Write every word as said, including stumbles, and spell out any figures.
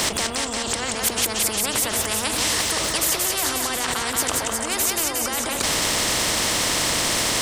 Vitamin B twelve deficiency देख सकते हैं। तो इसलिए हमारा आंसर ऑब्वियसली होगा